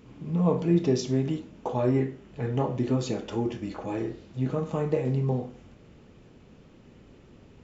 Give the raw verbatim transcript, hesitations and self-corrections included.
no a place that's really quiet and not because you're told to be quiet you can't find that anymore